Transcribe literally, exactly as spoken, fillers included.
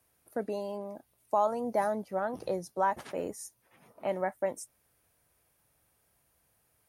for being falling down drunk is blackface, and referenced